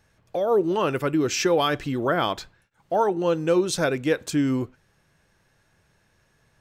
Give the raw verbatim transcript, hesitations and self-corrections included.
R one, if I do a show I P route, R one knows how to get to